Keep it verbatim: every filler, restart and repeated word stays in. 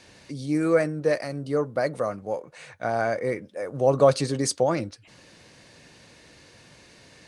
you and and your background. What uh, what got you to this point?